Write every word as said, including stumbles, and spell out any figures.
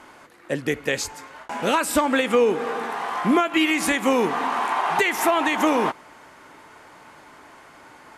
Elle déteste. Rassemblez-vous, mobilisez-vous, défendez-vous.